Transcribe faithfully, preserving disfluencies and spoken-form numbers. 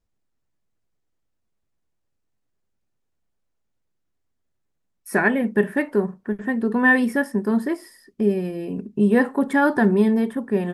Sale, perfecto, perfecto. Tú me avisas entonces. Eh, y yo he escuchado también, de hecho, que en